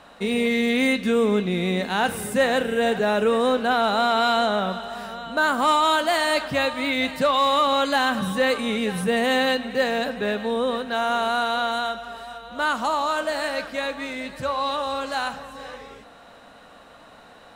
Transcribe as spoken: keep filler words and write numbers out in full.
میدونی از سر درونم محاله که بی تو لحظه ای زنده بمونم، محاله که بی تو لحظه